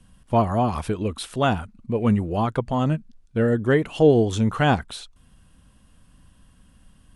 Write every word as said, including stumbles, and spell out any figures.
Far off it looks flat, but when you walk upon it, there are great holes and cracks.